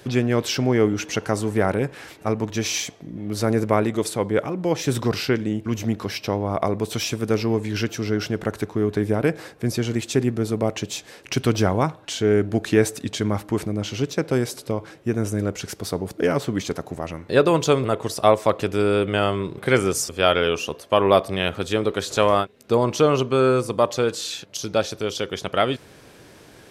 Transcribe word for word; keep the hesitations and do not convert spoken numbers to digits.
Ludzie nie otrzymują już przekazu wiary, albo gdzieś zaniedbali go w sobie, albo się zgorszyli ludźmi Kościoła, albo coś się wydarzyło w ich życiu, że już nie praktykują tej wiary. Więc jeżeli chcieliby zobaczyć, czy to działa, czy Bóg jest i czy ma wpływ na nasze życie, to jest to jeden z najlepszych sposobów. Ja osobiście tak uważam. Ja dołączyłem na kurs Alfa, kiedy miałem kryzys wiary. Już od paru lat nie chodziłem do kościoła. Dołączyłem, żeby zobaczyć, czy da się to jeszcze jakoś naprawić.